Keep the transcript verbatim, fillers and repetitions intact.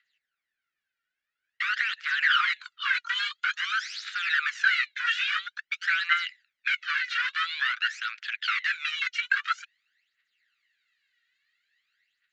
Evet, yani Hayko, Hayko'nun adını söylemesi, gözü yanık bir tane metalci adam var desem Türkiye'de, milletin kafası